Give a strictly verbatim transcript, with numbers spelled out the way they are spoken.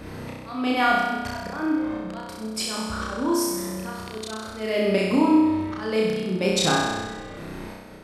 ամենաբնական պատմությամբ հարուստ թախտոճախներ են մեգուն Հալեբի մեջ ան։